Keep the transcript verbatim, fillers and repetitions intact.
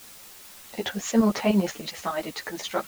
It was simultaneously decided to construct